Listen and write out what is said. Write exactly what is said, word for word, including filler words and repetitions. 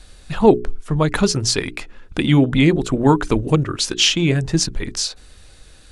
I hope, for my cousin's sake, that you will be able to work the wonders that she anticipates.